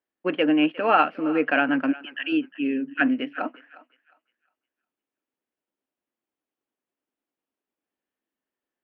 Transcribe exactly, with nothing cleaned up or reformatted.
降りたくない人はその上からなんか見てたりっていう感じですか？